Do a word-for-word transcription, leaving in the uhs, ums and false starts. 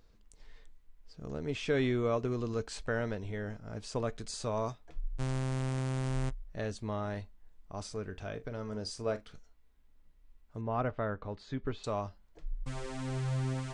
So let me show you, I'll do a little experiment here. I've selected saw as my oscillator type, and I'm going to select a modifier called super saw.